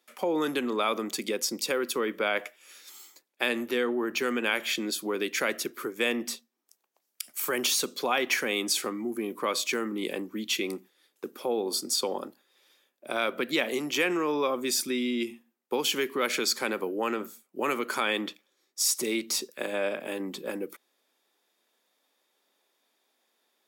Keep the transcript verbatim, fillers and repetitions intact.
Poland and allow them to get some territory back. And there were German actions where they tried to prevent French supply trains from moving across Germany and reaching the Poles and so on. Uh, but yeah, in general, obviously, Bolshevik Russia is kind of a one of one of a kind state, uh, and and a